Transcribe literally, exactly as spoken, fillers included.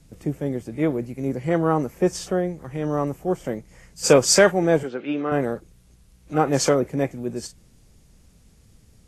two fingers to deal with, you can either hammer on the fifth string or hammer on the fourth string. So several measures of E minor, not necessarily connected with this